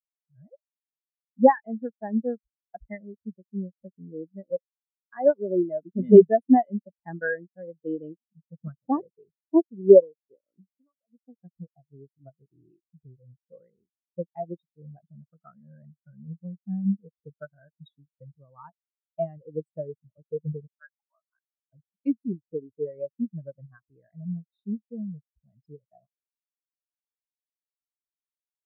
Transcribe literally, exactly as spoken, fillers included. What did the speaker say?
Right? Yeah, and her friends are apparently predicting this quick engagement, which I don't really know because yeah. they just met in September and started dating. That's, that's, that's a little soon. I just think that's like every celebrity dating story. Like, I was just reading about Jennifer Garner and her new boyfriend. It's good for her because she's been through a lot. And it was very similar. They've been dating for a couple of months. Like, it seems pretty serious. He's never been happier. And I'm like, she's doing this plenty of better.